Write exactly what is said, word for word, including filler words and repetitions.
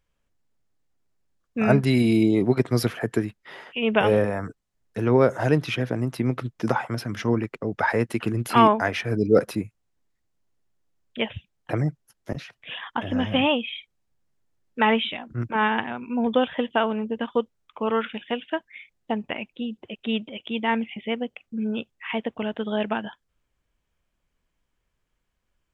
امم. عندي وجهة نظر في الحتة دي. ايه بقى؟ آم، اللي هو هل انت شايفة ان انت ممكن تضحي مثلا بشغلك او بحياتك اللي انت اه. عايشاها دلوقتي؟ يس. تمام. ماشي. اصل ما آه. فيهاش. معلش. م- مع موضوع الخلفة او ان انت تاخد قرار في الخلفة، فانت اكيد اكيد اكيد عامل حسابك ان حياتك كلها تتغير بعدها.